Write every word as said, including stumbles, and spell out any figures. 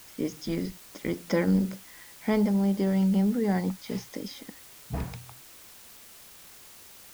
These Jews returned randomly during embryonic gestation.